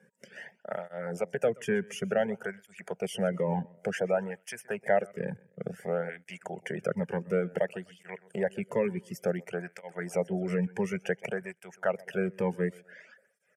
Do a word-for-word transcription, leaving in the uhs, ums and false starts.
Zapytał, czy przy braniu kredytu hipotecznego posiadanie czystej karty w B I K-u, czyli tak naprawdę brak jakiejkolwiek historii kredytowej, zadłużeń, pożyczek, kredytów, kart kredytowych,